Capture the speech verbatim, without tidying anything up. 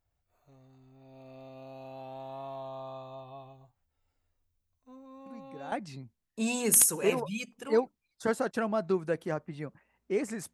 Grade? Isso, é eu, vidro. Eu, deixa eu só tirar uma dúvida aqui rapidinho. Esses